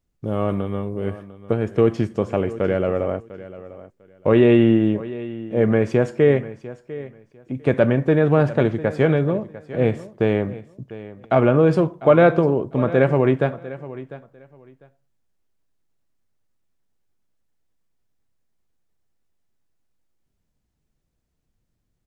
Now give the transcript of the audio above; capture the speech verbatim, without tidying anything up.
No, no, no, pues, pues estuvo chistosa la historia, la verdad. Oye, y eh, me decías que, y que también tenías buenas calificaciones, ¿no? Este, hablando de eso, ¿cuál era tu, tu materia favorita?